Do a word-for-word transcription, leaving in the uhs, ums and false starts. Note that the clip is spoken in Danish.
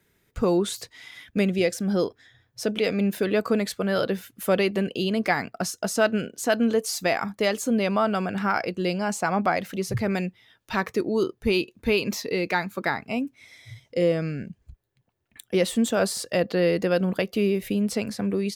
post med en virksomhed, så bliver mine følgere kun eksponeret for det den ene gang, og, og så, er den, så er den lidt svær. Det er altid nemmere, når man har et længere samarbejde, fordi så kan man pakke det ud pæ- pænt øh, gang for gang, ikke? Øhm, og jeg synes også, at øh, det var nogle rigtig fine ting, som Louise